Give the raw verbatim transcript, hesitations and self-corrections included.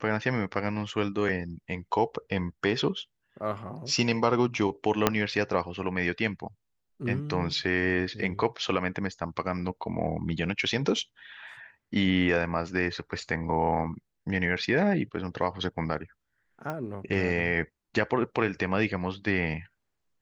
Francia me pagan un sueldo en, en C O P, en pesos. Ajá. Sin embargo, yo por la universidad trabajo solo medio tiempo. Mm, Entonces, en ok. C O P solamente me están pagando como un millón ochocientos y además de eso, pues tengo mi universidad y pues un trabajo secundario. Ah, no, claro. Eh, ya por, por el tema, digamos, de,